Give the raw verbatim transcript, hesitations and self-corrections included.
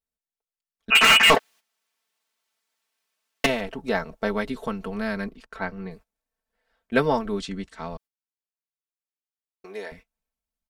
แก้ทุกอย่างไปไว้ที่คนตรงหน้านั้นอีกครั้งหนึ่งแล้วมองดูชีวิตเขาเหนื่อย